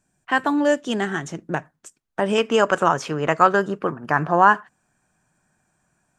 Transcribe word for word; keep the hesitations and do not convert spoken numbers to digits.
ถ้าต้องเลือกกินอาหารชแบบประเทศเดียวไปตลอดชีวิตแล้วก็เลือกญี่ปุ่นเหมือนกันเพราะว่า